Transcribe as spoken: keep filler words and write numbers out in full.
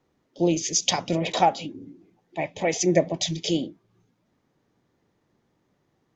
Please stop the recording by pressing the button key.